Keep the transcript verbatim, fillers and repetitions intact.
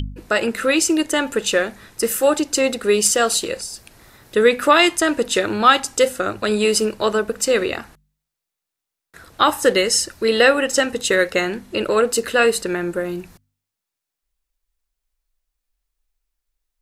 by increasing the temperature to forty-two degrees Celsius. The required temperature might differ when using other bacteria. After this, we lower the temperature again in order to close the membrane.